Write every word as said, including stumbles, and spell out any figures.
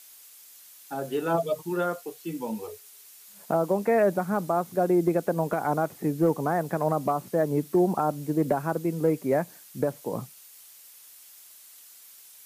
जिला बांकुड़ा पश्चिम बंग गंके जहाँ बस गाड़ी इदी कते नोंका आनाट सिरजो कना एनखान ओना बस रे नितुम आर जुदी डाहार बिन लई किया बेस को